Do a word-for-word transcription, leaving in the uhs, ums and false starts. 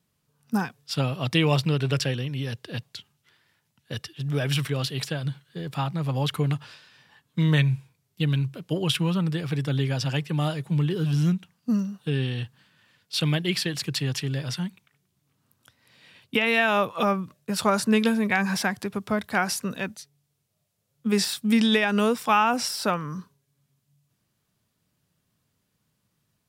Nej. Så, og det er jo også noget af det, der taler ind i, at, at, at nu er vi selvfølgelig også eksterne partnere for vores kunder, men jamen, brug ressourcerne der, fordi der ligger altså rigtig meget akkumuleret viden, mm. øh, som man ikke selv skal til at tillære sig, ikke? Ja, ja, og, og jeg tror også, Niklas engang har sagt det på podcasten, at hvis vi lærer noget fra os, som